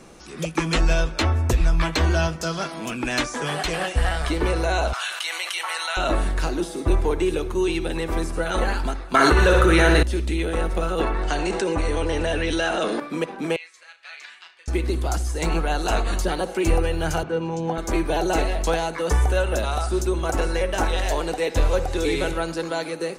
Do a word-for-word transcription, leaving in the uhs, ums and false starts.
Give me, give me love, then I'm out of love, tava wanna okay. Give me love, give me, give me love. Kalu sudu podi loku even if it's brown. Ma mali loku yane chuti yo ya pao. Hani tunge one na relao. Me me piti passing rala. Jana priya wenna hadamu api vela. Oya dostara sudu mata leda. Ona deta ottu even Ranjan wage de.